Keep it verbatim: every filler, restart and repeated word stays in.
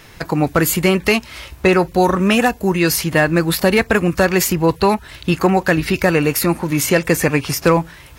como presidente, pero por mera curiosidad me gustaría preguntarle si votó y cómo califica la elección judicial que se registró